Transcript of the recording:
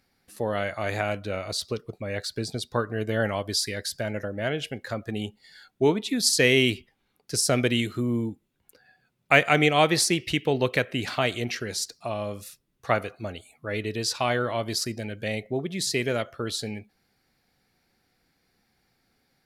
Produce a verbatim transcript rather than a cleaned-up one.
Before I, I had uh, a split with my ex-business partner there, and obviously I expanded our management company. What would you say to somebody who, I, I mean, obviously people look at the high interest of private money, right? It is higher, obviously, than a bank. What would you say to that person?